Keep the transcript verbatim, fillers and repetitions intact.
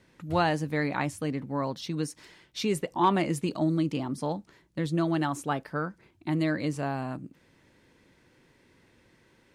was a very isolated world. She was, she is the, Amma is the only damsel. There's no one else like her. And there is a,